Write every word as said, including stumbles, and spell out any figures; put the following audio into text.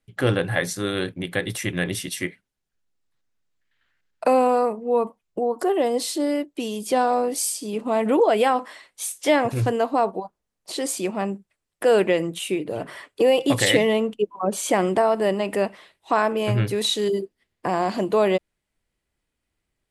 一个人还是你跟一群人一起去？呃，我我个人是比较喜欢，如果要这样分的话，我是喜欢个人去的，因为一群 OK，人给我想到的那个画面嗯哼，就是啊、呃很多人。